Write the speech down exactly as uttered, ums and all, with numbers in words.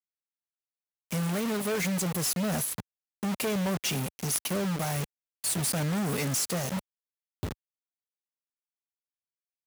In later versions of this myth, Ukemochi is killed by Susanoo instead.